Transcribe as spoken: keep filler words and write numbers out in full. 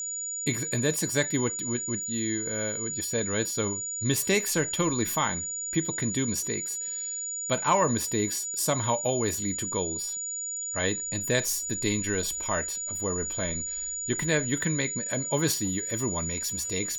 And that's exactly what what, what you uh, what you said, right? So mistakes are totally fine. People can do mistakes, but our mistakes somehow always lead to goals, right? And that's the dangerous part of where we're playing. You can have you can make obviously you, everyone makes mistakes,